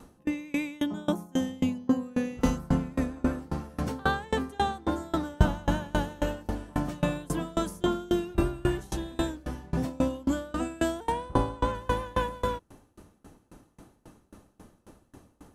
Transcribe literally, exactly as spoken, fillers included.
be nothing with you. I have done the math, there's no solution, we'll never laugh.